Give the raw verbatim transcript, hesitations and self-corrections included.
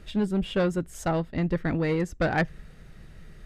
Perfectionism shows itself in different ways, but I